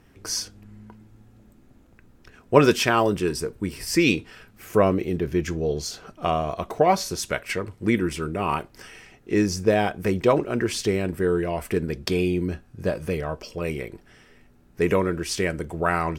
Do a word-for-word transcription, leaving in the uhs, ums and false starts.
One of the challenges that we see from individuals uh, across the spectrum, leaders or not, is that they don't understand very often the game that they are playing. They don't understand the ground